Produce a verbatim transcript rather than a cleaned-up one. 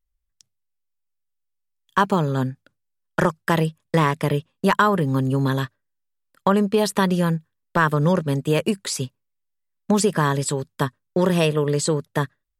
Apollon, rokkari, lääkäri ja auringonjumala. Olympiastadion, Paavo Nurmentie yksi. Musikaalisuutta, urheilullisuutta,